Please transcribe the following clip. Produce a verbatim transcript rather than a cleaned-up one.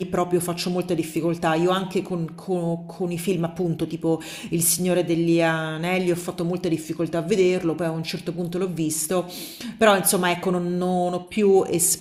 proprio faccio molta difficoltà. Io anche con, con- con i film, appunto, tipo Il Signore degli Anelli, ho fatto molta difficoltà a vederlo, poi a un certo punto l'ho visto, però insomma ecco, non, non ho più esperienza